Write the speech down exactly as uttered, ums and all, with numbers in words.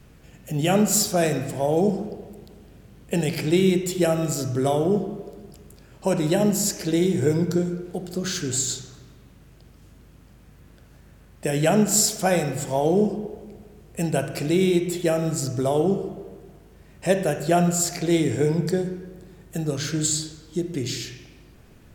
Een ganz fein Frau, in een Kleed ganz blau, hat een ganz klee Hünke op der Schüss. Der ganz fein Frau, in dat Kleed ganz blau, het dat ganz klee Hünke in der Schüss gepischt.